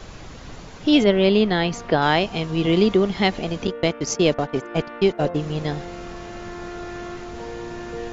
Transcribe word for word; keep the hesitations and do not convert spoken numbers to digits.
He is a really nice guy, and we really don't have anything bad to say about his attitude or demeanor.